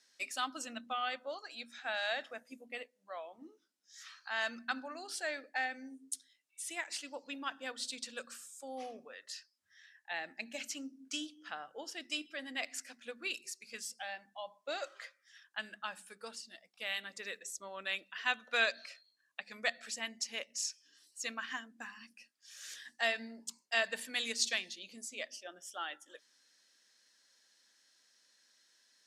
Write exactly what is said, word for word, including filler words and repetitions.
examples in the Bible that you've heard where people get it wrong. Um, and we'll also um, see actually what we might be able to do to look forward um, and getting deeper, also deeper in the next couple of weeks, because um, our book, and I've forgotten it again, I did it this morning, I have a book, I can represent it, it's in my handbag, um, uh, The Familiar Stranger. You can see actually on the slides, it looks